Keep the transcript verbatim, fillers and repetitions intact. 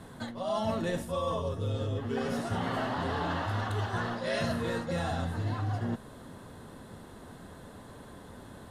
Only for the best. If it's got